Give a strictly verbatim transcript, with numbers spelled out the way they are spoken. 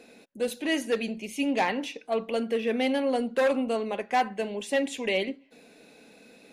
Després de vint-i-cinc anys, el plantejament en l'entorn del mercat de mossèn Sorell